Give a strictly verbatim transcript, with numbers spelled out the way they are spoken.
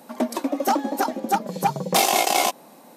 走走走走。